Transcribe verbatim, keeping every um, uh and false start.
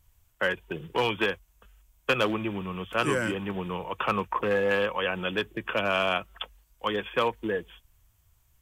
person. What was it? Then I wouldn't even know. So I don't be anyone or kind of clear or analytical or selfless.